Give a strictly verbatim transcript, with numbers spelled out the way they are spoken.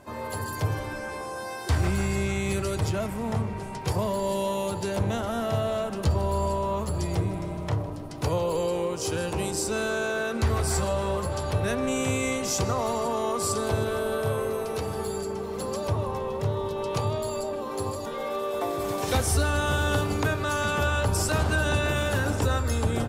پیر و جوون خادم اربابی، عاشقی سن و سال نمیشناسه، قسم به مقصد زمین